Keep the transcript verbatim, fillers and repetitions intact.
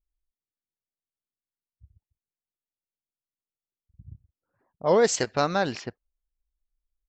Ah ouais, c'est pas mal. C'est